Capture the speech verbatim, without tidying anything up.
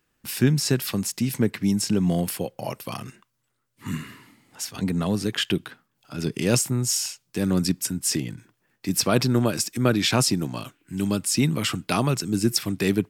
Filmset von Steve McQueens Le Mans vor Ort waren. Hm, das waren genau sechs Stück. Also erstens der neun siebzehn zehn. Die zweite Nummer ist immer die Chassisnummer. Nummer zehn war schon damals im Besitz von David